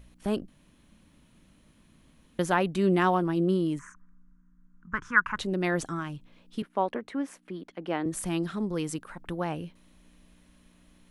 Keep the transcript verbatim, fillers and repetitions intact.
Thank as I do now on my knees. But here, catching the mayor's eye, he faltered to his feet again, saying humbly as he crept away,